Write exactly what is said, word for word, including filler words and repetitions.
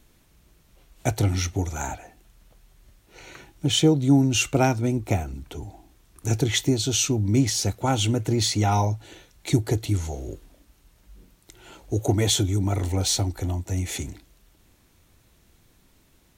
a transbordar. Nasceu de um inesperado encanto, da tristeza submissa, quase matricial, que o cativou. O começo de uma revelação que não tem fim.